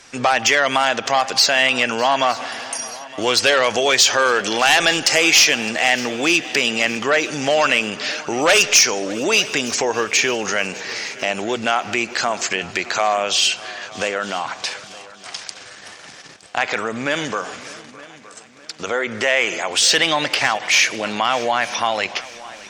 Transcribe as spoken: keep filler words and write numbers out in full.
by Jeremiah the prophet, saying, in Ramah was there a voice heard, lamentation and weeping and great mourning, Rachel weeping for her children, and would not be comforted because they are not. I can remember the very day I was sitting on the couch when my wife Holly